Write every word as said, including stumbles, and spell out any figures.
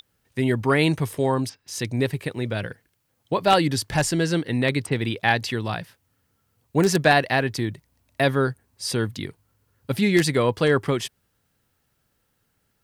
then your brain performs significantly better. What value does pessimism and negativity add to your life? When has a bad attitude ever served you? A few years ago, a player approached